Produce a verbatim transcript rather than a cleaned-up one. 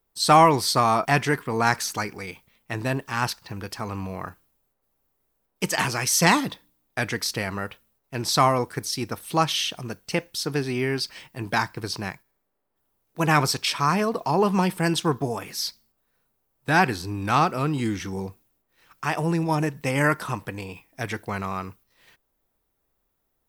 Sarl saw Edric relax slightly, and then asked him to tell him more. "It's as I said," Edric stammered, and Sarl could see the flush on the tips of his ears and back of his neck. "When I was a child, all of my friends were boys." "That is not unusual." "I only wanted their company," Edric went on.